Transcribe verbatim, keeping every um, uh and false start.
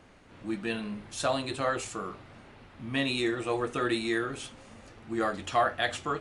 We've been selling guitars for many years, over thirty years. We are guitar experts.